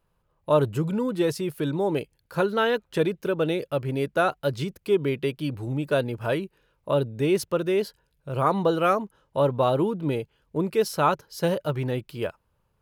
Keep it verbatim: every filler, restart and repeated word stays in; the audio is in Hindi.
और जुगनू जैसी फ़िल्मों में खलनायक चरित्र बने अभिनेता अजीत के बेटे की भूमिका निभाई और देस परदेस, राम बलराम और बारूद में उनके साथ सह अभिनय किया।